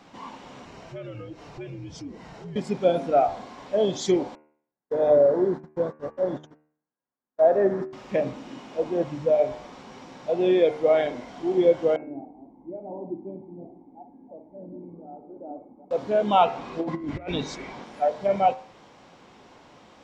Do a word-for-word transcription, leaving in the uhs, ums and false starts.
No, no, no. When you show. You see, Pensla, and show. Uh, and show. I didn't pen. I did design. I did a drawing. We are drawing. We are now depending on the pen mark will be vanished. I pen mark.